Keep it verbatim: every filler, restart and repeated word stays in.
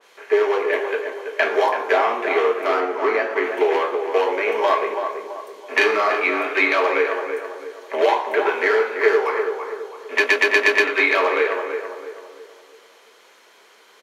Stairway exit, and walk down to your assigned re-entry floor or main lobby. Do not use the elevator. Walk to the nearest stairway. It is the elevator.